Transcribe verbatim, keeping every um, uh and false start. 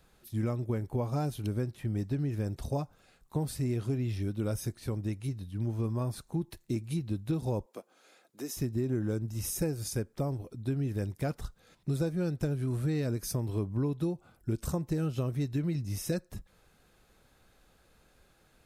du Languin-Coiraz le vingt-huit mai deux mille vingt-trois, conseiller religieux de la section des guides du mouvement Scout et Guides d'Europe, décédé le lundi seize septembre deux mille vingt-quatre. Nous avions interviewé Alexandre Blodo le trente et un janvier deux mille dix-sept.